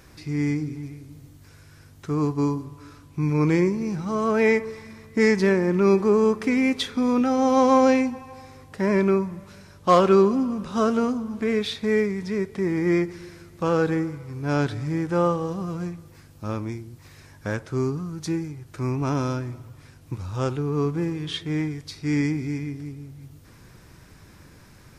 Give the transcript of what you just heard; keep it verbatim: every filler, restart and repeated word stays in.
তবু মনে হয় এ যেন গো কিছু নয়, কেন আরো ভালোবেসে যেতে পারে না হৃদয়। আমি এত যে তোমায় ভালোবেসেছি।